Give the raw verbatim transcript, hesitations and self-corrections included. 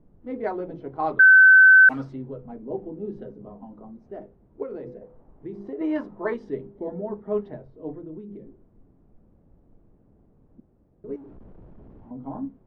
Maybe I live in Chicago. I want to see what my local news says about Hong Kong instead. What do they say? The city is bracing for more protests over the weekend. Really? Hong Kong?